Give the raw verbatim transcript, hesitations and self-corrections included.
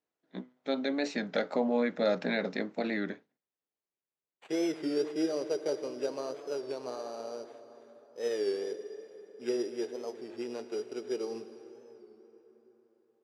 donde me sienta cómodo y pueda tener tiempo libre. Sí, sí, sí, digamos acá son llamadas tras llamadas eh, y, y es en la oficina, entonces prefiero un,